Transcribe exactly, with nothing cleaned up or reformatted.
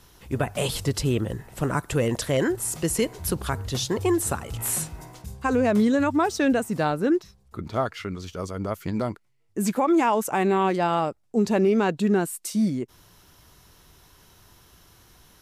Über echte Themen, von aktuellen Trends bis hin zu praktischen Insights. Hallo Herr Miele nochmal, schön, dass Sie da sind. Guten Tag, schön, dass ich da sein darf, vielen Dank. Sie kommen ja aus einer ja, Unternehmerdynastie.